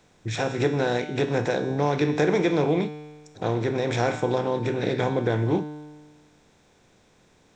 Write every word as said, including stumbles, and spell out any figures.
مش عارف، جبنه جبنه تق- نوع جبنه تقريبا جبنه رومي او جبنه ايه، مش عارف والله نوع الجبنه ايه اللي هم بيعملوه.